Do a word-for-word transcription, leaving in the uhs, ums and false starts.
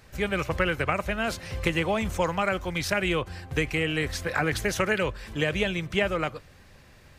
de los papeles de Bárcenas, que llegó a informar al comisario de que el ex, al ex tesorero le habían limpiado la...